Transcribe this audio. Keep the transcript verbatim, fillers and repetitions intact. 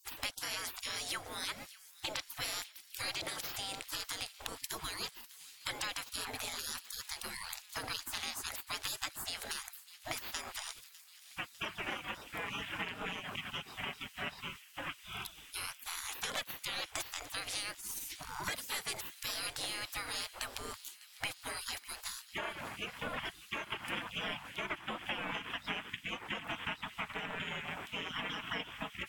because uh, you won in the twelfth Ferdinand Steen Catholic Book Award under the Family Law category. Congratulations for that achievement, Miz Linda. Thank you very much for having me. So let's start this interview. What have inspired you to write the book Before I Forgot?